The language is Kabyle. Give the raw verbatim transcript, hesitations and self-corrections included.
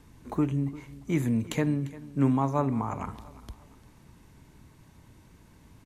كل إذن كان نمضى المرأة